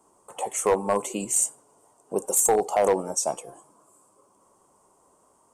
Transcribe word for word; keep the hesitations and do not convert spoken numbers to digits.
architectural motif with the full title in the center.